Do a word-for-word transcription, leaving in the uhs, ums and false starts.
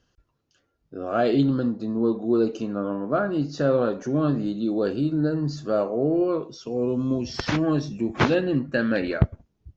Dɣa ilmend n wayyur-agi n Remḍan, yettraǧu ad yili wahil d anesbaɣur sɣur umussu asdukklan n tama-a.